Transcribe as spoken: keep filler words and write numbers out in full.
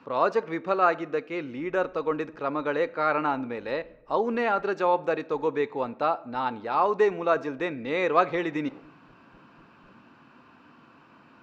Project ವಿಫಲ ಆಗಿದ್ದಕ್ಕೆ leader ತಗೊಂಡಿದ್ ಕ್ರಮಗಳೇ ಕಾರಣ ಅಂದ್ಮೇಲೆ ಅವನೇ ಅದ್ರ ಜವಾಬ್ದಾರಿ ತಗೋಬೇಕು ಅಂತ ನಾನ್ ಯಾವುದೇ ಮುಲಾಜಿಲ್ದೆ ನೇರವಾಗಿ ಹೇಳಿದೀನಿ.